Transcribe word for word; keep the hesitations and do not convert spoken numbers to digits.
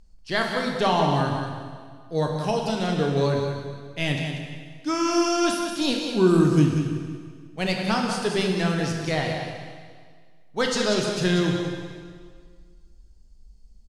Jeffrey Dahmer, or Colton Underwood, and Goose Kentworthy when it comes to being known as gay? Which of those two